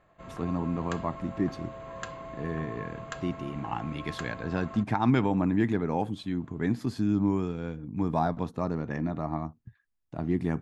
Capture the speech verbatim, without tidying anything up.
trænerrunden, der rører bare klippe til. Øh, det, det er meget mega svært. Altså de kampe, hvor man virkelig har været offensiv på venstre side mod, øh, mod Vipers, der har det været Anna, der har, der virkelig har